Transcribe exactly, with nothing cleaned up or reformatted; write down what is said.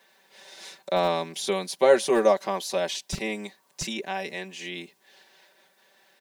Um, so inspired sorter dot com slash ting, T I N G.